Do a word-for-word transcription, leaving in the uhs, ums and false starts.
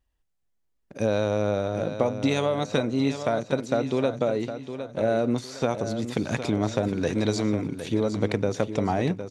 أه بقضيها بقى مثلا ايه ساعة ثلاث ساعات دولت بقى ايه. أه نص ساعة تظبيط في الأكل مثلا، لأن لازم في وجبة كده ثابتة معايا.